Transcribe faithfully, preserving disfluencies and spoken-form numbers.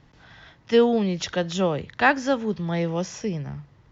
ты умничка джой как зовут моего сына